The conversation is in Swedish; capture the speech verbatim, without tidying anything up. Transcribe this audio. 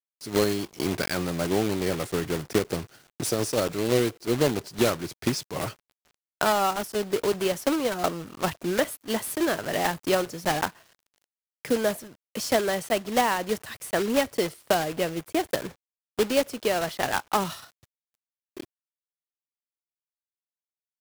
det var ju inte en enda gång i hela förra graviditeten. Men sen så här, då var det, det var bara något jävligt piss bara. Ja, alltså, det, och det som jag har varit mest ledsen över är att jag inte så här kunnat känna så här glädje och tacksamhet typ för graviditeten. Och det tycker jag var så här, ah.